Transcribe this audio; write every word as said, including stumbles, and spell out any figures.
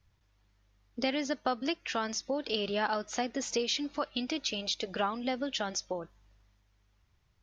There is a public transport area outside the station for interchange to ground level transport.